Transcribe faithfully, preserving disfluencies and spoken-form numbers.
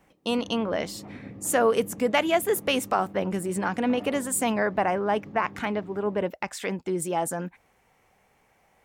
in English. So it's good that he has this baseball thing because he's not going to make it as a singer, but I like that kind of little bit of extra enthusiasm.